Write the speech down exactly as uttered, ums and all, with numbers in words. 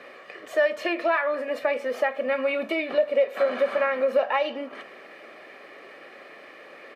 So two collaterals in the space of a second, then we do look at it from different angles. Look, Aiden